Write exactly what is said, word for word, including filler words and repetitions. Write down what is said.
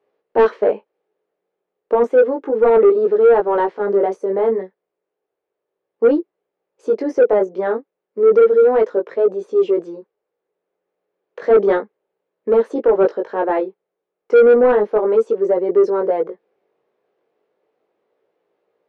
Parfait. Pensez-vous pouvoir le livrer avant la fin de la semaine? Oui, si tout se passe bien, nous devrions être prêts d'ici jeudi. Très bien. Merci pour votre travail. Tenez-moi informé si vous avez besoin d'aide.